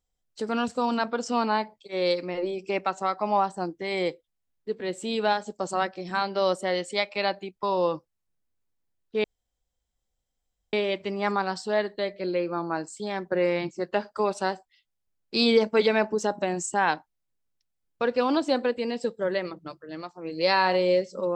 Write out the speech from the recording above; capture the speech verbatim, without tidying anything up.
Yo conozco una persona que me di que pasaba como bastante depresiva, se pasaba quejando, o sea, decía que era tipo que tenía mala suerte, que le iba mal siempre en ciertas cosas. Y después yo me puse a pensar, porque uno siempre tiene sus problemas, ¿no? Problemas familiares o